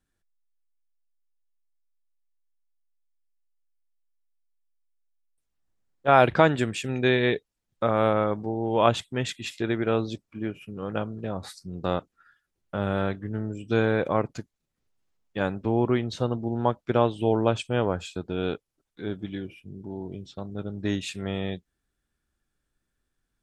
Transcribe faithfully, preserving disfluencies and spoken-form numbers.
Ya Erkancığım şimdi eee, bu aşk meşk işleri birazcık biliyorsun önemli aslında. Eee, günümüzde artık yani doğru insanı bulmak biraz zorlaşmaya başladı. Eee, biliyorsun bu insanların değişimi.